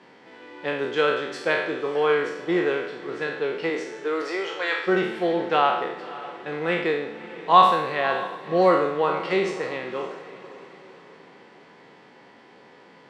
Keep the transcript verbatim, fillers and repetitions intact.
and the judge expected the lawyers to be there to present their cases. There was usually a pretty full docket, and Lincoln often had more than one case to handle.